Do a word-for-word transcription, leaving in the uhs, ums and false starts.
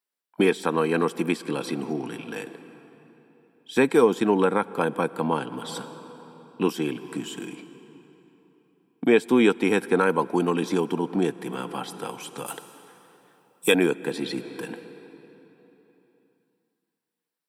Mies sanoi ja nosti viskilasin huulilleen. Sekö on sinulle rakkain paikka maailmassa? Lucille kysyi. Mies tuijotti hetken aivan kuin olisi joutunut miettimään vastaustaan. Ja nyökkäsi sitten.